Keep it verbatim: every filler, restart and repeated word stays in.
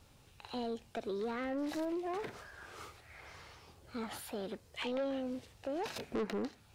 el triángulo, la serpiente, uh-huh.